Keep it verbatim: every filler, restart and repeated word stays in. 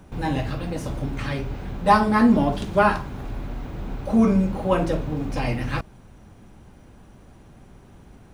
นั่นแหละครับนั่นเป็นสังคมไทยดังนั้นหมอคิดว่าคุณควรจะภูมิใจนะครับ